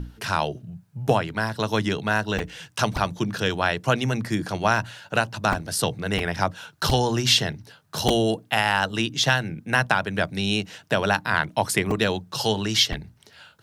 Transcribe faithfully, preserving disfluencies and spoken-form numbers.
ข่าวบ่อยมากแล้วก็เยอะมากเลยทำความคุ้นเคยไว้เพราะนี่มันคือคำว่ารัฐบาลผสมนั่นเองนะครับ coalition coalition หน้าตาเป็นแบบนี้แต่เวลาอ่านออกเสียงเร็ว coalition